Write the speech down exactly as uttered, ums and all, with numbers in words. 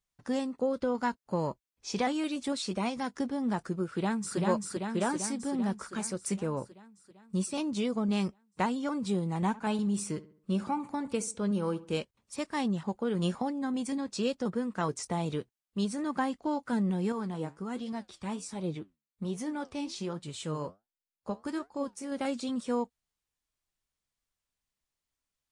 学園高等学校、白百合女子大学文学部フランス語、フランス文学科卒業。にせんじゅうごねん、だいよんじゅうななかいミス、日本コンテストにおいて、世界に誇る日本の水の知恵と文化を伝える、水の外交官のような役割が期待される、水の天使を受賞。国土交通大臣表。